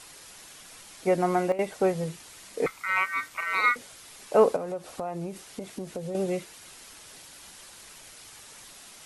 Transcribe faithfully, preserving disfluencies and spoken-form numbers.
Eu não mandei as coisas. Oh, olha, por falar nisso, tens que me fazer o visto.